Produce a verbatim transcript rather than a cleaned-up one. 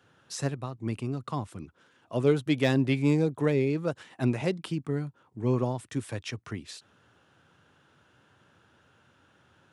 set about making a coffin. Others began digging a grave, and the head keeper rode off to fetch a priest.